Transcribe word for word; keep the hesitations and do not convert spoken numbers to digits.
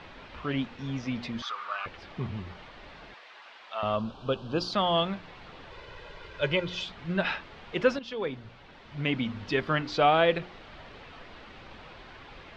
pretty easy to select. Mm-hmm. um, but this song, again, sh it doesn't show a maybe different side.